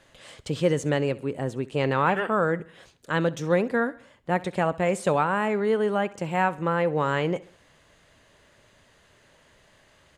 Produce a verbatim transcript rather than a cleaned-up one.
to hit as many of we, as we can. Now, I've sure. heard, I'm a drinker, Doctor Calapay, so I really like to have my wine.